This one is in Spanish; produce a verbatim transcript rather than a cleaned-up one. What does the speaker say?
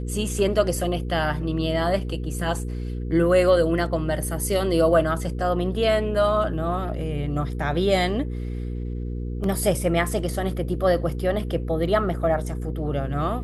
Sí siento que son estas nimiedades que quizás luego de una conversación digo, bueno, has estado mintiendo, ¿no? Eh, no está bien. No sé, se me hace que son este tipo de cuestiones que podrían mejorarse a futuro, ¿no?